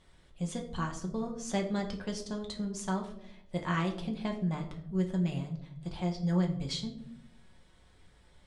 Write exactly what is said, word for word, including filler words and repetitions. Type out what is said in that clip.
"Is it possible," said Monte Cristo to himself, "that I can have met with a man that has no ambition?"